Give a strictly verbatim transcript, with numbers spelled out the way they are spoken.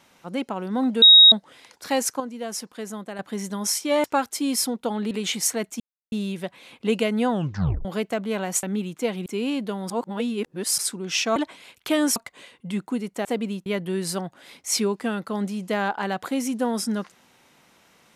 par le manque de temps. treize candidats se présentent à la présidentielle. Les partis sont en législative. Les gagnants vont rétablir la stabilité dans et sous le choc quinze du coup d'état stabilité il y a deux ans. Si aucun candidat à la présidence n'obtient